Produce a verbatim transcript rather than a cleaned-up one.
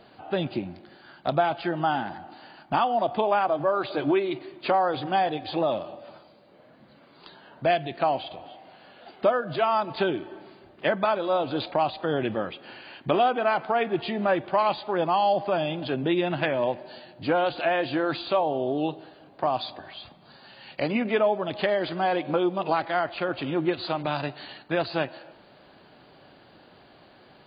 thinking, about your mind. Now, I want to pull out a verse that we charismatics love. Baptist-Costals. Third John two. Everybody loves this prosperity verse. Beloved, I pray that you may prosper in all things and be in health, just as your soul prospers. And you get over in a charismatic movement like our church, and you'll get somebody, they'll say,